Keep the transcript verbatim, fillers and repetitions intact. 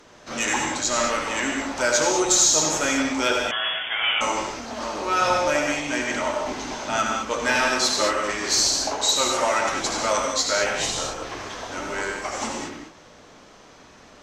new, design work new, there's always something that you know, well, maybe, maybe not. Um, but now this boat is so far into its development stage that